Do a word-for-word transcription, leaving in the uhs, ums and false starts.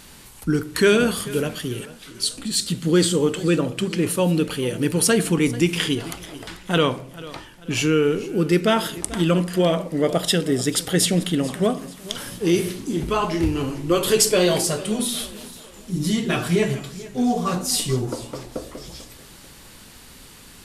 le cœur de la prière, ce qui pourrait se retrouver dans toutes les formes de prière. Mais pour ça, il faut les décrire. Alors, je, au départ, il emploie, on va partir des expressions qu'il emploie, et il part d'une notre expérience à tous. Il dit la prière est oratio.